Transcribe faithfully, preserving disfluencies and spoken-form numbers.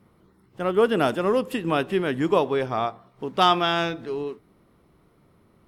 ကျွန်တော်ပြောချင်တာကျွန်တော်တို့ဖြစ်မှာဖြစ်မဲ့ရွေးကောက်ပွဲဟာဟိုတာမန်ဟို